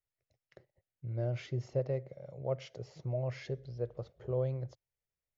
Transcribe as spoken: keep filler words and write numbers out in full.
Melchizedek watched a small ship that was ploughing its